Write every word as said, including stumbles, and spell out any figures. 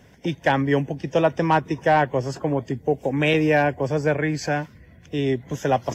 y cambió un poquito la temática a cosas como tipo comedia, cosas de risa, y pues se la pasó